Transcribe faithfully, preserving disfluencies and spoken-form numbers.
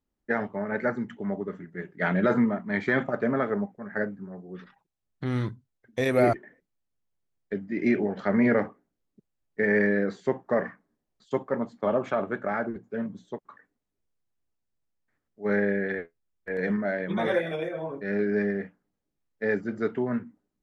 فيها مكونات لازم تكون موجودة في البيت، يعني لازم ما مش هينفع تعملها غير ما تكون الحاجات دي موجودة. امم ايه بقى؟ الدقيق الدقيق والخميرة، آه، السكر. السكر ما تستغربش على فكرة، عادي بتتعمل بالسكر. والملح، زيت زيتون،